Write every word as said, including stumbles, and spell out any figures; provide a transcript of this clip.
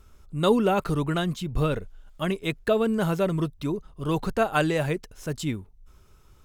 नऊ लाख रुग्णांची भर आणि एक्कावन्न हजार मृत्यू रोखता आले आहेत सचिव